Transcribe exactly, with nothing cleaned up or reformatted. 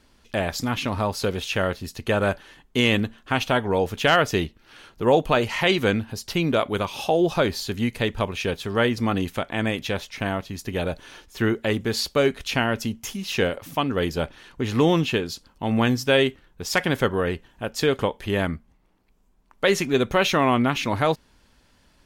S, National Health Service charities together in hashtag Roll for Charity. The roleplay Haven has teamed up with a whole host of U K publisher to raise money for N H S charities together through a bespoke charity t-shirt fundraiser, which launches on Wednesday, the second of February at two o'clock p m. Basically, the pressure on our national health